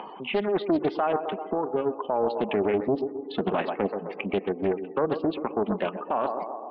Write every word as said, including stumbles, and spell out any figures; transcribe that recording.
generously decide to forego calls to do raises so the vice presidents can get their yearly bonuses for holding down costs,